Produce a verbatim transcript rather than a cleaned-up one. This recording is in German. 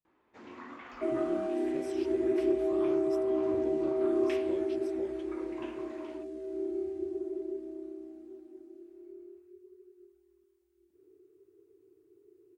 Feststellungsverfahren ist doch ein wunderbares deutsches Wort.